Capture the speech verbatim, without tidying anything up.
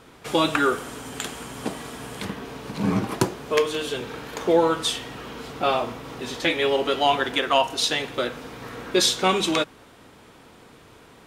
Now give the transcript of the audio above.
Plug your hoses and cords. Um, it'll take me a little bit longer to get it off the sink, but this comes with